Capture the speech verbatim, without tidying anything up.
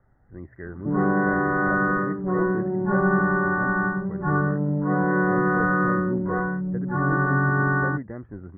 I think scared the movie. That the decision to suspend redemptions was